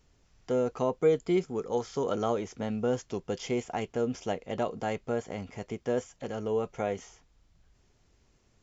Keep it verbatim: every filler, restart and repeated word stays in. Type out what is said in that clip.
The cooperative would also allow its members to purchase items like adult diapers and catheters at a lower price